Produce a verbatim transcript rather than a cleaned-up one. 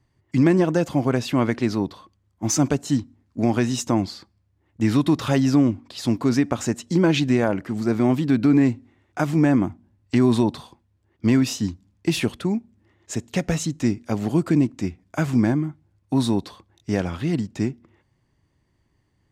Une manière d'être en relation avec les autres, en sympathie ou en résistance. Des auto-trahisons qui sont causées par cette image idéale que vous avez envie de donner à vous-même et aux autres. Mais aussi, et surtout, cette capacité à vous reconnecter à vous-même, aux autres et à la réalité